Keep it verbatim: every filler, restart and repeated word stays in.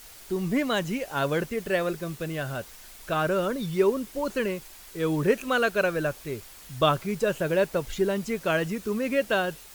तुम्ही माझी आवडती ट्रॅव्हल कंपनी आहात, कारण येऊन पोचणे एवढेच मला करावे लागते. बाकीच्या सगळ्या तपशिलांची काळजी तुम्ही घेताच.